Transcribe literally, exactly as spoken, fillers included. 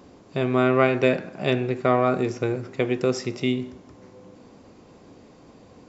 am I right that Ankara is a capital city